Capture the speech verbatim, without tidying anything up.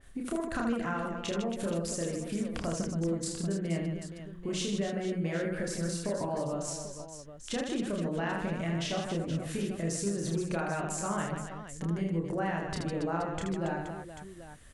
Before coming out, General Phillips said a few pleasant words to the men, wishing them a Merry Christmas for all of us. Judging from the laughing and shuffling of feet as soon as we got outside, the men were glad to be allowed to laugh.